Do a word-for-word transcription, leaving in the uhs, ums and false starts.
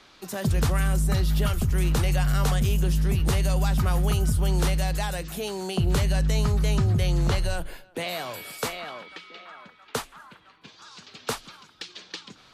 Touch the ground since Jump Street, nigga, I'm a Eagle Street, nigga, watch my wings swing, nigga, got a king me, nigga, ding, ding, ding, nigga, bells, bells.